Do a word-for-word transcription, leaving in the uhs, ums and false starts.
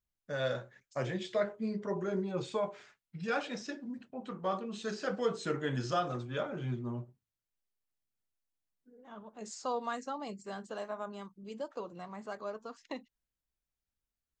É, a gente está com um probleminha só. Viagem é sempre muito conturbada. Não sei se é boa de se organizar nas viagens, não. Não, eu sou mais ou menos. Antes eu levava a minha vida toda, né? Mas agora eu tô